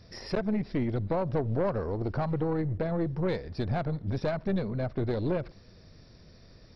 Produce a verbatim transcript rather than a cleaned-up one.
seventy feet above the water over the Commodore Barry Bridge. It happened this afternoon after their lift